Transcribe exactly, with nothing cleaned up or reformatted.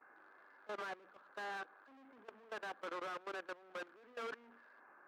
مالک اختر کله چې زموږ دا پروګرامونه زموږ ملګري اوري